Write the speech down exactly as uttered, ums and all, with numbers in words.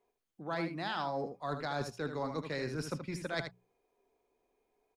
right now are guys that they're going, okay, is this a piece that I